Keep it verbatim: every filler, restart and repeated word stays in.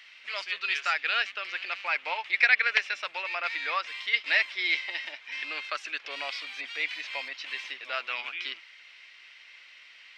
Nós tudo no Instagram, estamos aqui na Flyball. E eu quero agradecer essa bola maravilhosa aqui, né, que, que nos facilitou o nosso desempenho, principalmente desse cidadão aqui.